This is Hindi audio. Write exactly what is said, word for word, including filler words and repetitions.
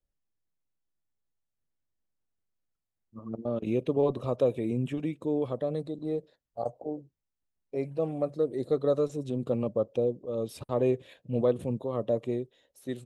हाँ, ये तो बहुत घातक है। इंजुरी को हटाने के लिए आपको एकदम मतलब एकाग्रता से जिम करना पड़ता है। अ, सारे मोबाइल फोन को हटा के सिर्फ